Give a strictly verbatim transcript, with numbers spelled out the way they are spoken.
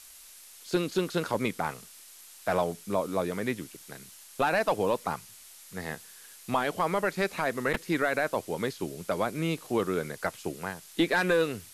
ซึ่งซึ่งซึ่งเขามีตังค์แต่เราเราเรายังไม่ได้อยู่จุดนั้นรายได้ต่อหัวเราต่ำนะฮะหมายความว่าประเทศไทยเป็นประเทศที่รายได้ต่อหัวไม่สูงแต่ว่าหนี้ครัวเรือนเนี่ยกลับสูงมากอีกอันนึง